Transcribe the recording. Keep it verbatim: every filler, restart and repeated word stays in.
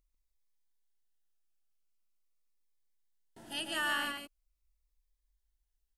Hey guys!